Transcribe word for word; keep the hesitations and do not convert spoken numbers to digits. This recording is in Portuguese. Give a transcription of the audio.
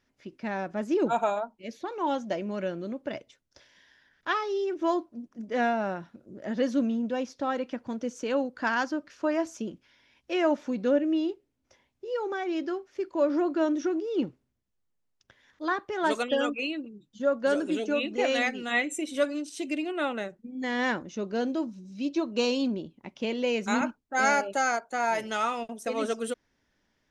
fica vazio. Uhum. É só nós daí morando no prédio. Aí, vou, uh, resumindo a história que aconteceu, o caso que foi assim. Eu fui dormir e o marido ficou jogando joguinho. Lá pelas Jogando tantas, joguinho? Jogando jo joguinho videogame. Né? Não é esse joguinho de tigrinho, não, né? Não, jogando videogame. Aqueles... Ah, tá, é, tá, tá. Não, você falou jogo, jogo